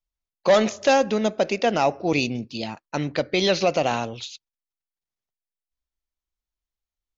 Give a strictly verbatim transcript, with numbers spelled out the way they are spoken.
Consta d'una petita nau coríntia, amb capelles laterals.